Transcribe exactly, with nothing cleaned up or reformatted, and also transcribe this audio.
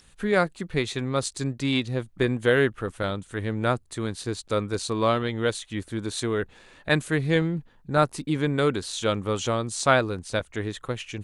Preoccupation must indeed have been very profound for him not to insist on this alarming rescue through the sewer, and for him not to even notice Jean Valjean's silence after his question.